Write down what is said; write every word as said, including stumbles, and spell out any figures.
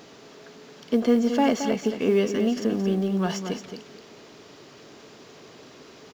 Intensify at selective areas and leave the remaining rustic.